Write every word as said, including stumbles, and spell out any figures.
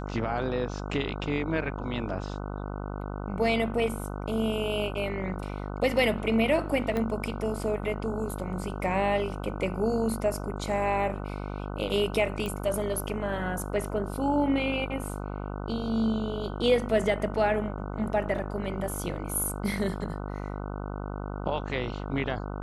festivales. ¿Qué, qué me recomiendas? Bueno, pues, eh, em, pues bueno, primero cuéntame un poquito sobre tu gusto musical, qué te gusta escuchar, eh, qué artistas son los que más pues consumes y, y después ya te puedo dar un, un par de recomendaciones. Ok, mira.